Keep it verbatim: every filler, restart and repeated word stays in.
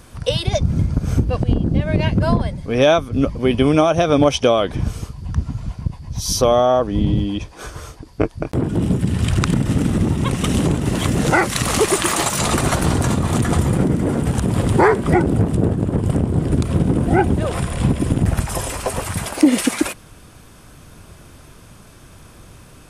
ate it, but we never got going. We have, we do not have a mush dog. Sorry. No.